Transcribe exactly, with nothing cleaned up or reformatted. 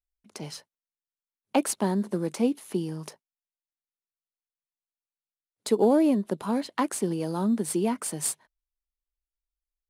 it. Expand the rotate field. To orient the part axially along the z-axis,